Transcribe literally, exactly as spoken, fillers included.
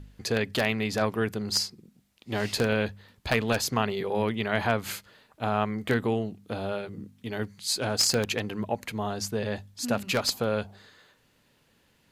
to game these algorithms, you know, to pay less money, or, you know, have um, Google, uh, you know, uh, search engine optimize their stuff mm. just for